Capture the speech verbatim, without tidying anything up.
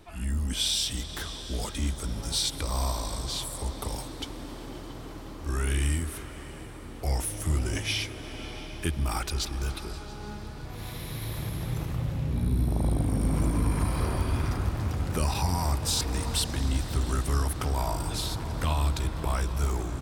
You seek what even the stars forgot. Brave or foolish, it matters little. The heart sleeps beneath the river of glass, guarded by those